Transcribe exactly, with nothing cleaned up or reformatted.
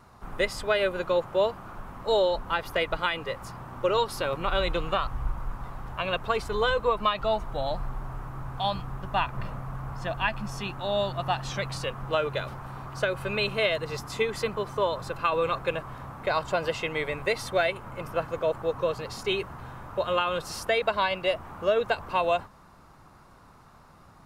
this way over the golf ball, or I've stayed behind it. But also, I've not only done that, I'm going to place the logo of my golf ball on the back, so I can see all of that Srixon logo. So for me here, this is two simple thoughts of how we're not going to get our transition moving this way into the back of the golf ball, causing it steep, but allowing us to stay behind it, load that power,